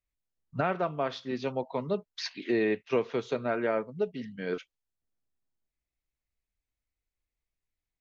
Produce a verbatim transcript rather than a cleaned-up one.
Nereden başlayacağım o konuda? Psik- e, profesyonel yardımda bilmiyorum.